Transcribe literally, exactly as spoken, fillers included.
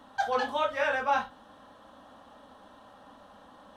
คนโคตรเยอะเลยป่ะ